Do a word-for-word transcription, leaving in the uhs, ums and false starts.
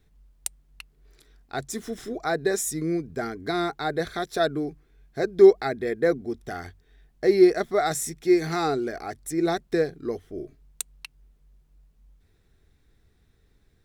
Ati ƒuƒu aɖe si ŋu da gã aɖe xatsa ɖo hedo aɖe ɖe gota eye eƒe asike hã le ati la te lɔƒo.